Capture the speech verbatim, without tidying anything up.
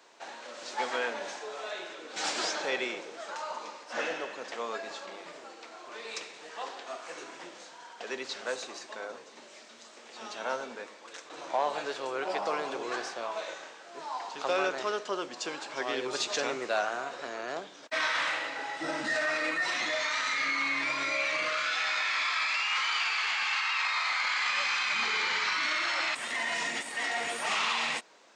지금은 미스테리 사진 녹화 들어가기 중이에요. 애들이 잘할 수 있을까요? 전 잘하는데. 아 근데 저 왜 이렇게 떨리는지 모르겠어요. 지금 떨려 터져 터져 미쳐 미쳐 가기 일부 아, 직전입니다. 네.